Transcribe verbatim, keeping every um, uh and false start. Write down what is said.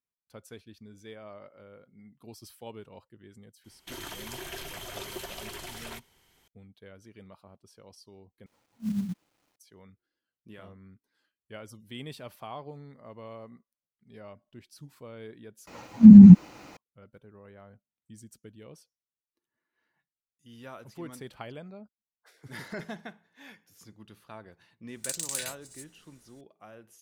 tatsächlich eine sehr, äh, ein großes Vorbild auch gewesen jetzt für Squid Game. Und der Serienmacher hat das ja auch so genannt. Ja. Ähm, ja, also wenig Erfahrung, aber ja, durch Zufall jetzt äh, Battle Royale. Wie sieht's bei dir aus? Ja, als Obwohl, jemand... zählt Highlander? Das ist eine gute Frage. Nee, Battle Royale gilt schon so als